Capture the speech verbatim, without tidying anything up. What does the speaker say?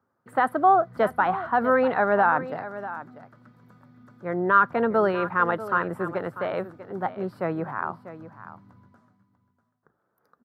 Accessible just by hovering over the object. You're not going to believe how much time this is going to save. Let me show you how.